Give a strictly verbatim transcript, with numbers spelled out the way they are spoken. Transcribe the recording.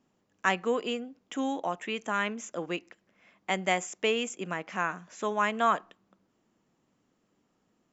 I go in two or three times a week and there's space in my car so why not